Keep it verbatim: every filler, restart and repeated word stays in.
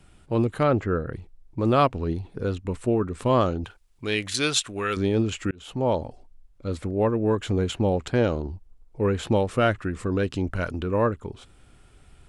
On the contrary, monopoly, as before defined, may exist where the industry is small, as the waterworks in a small town, or a small factory for making patented articles.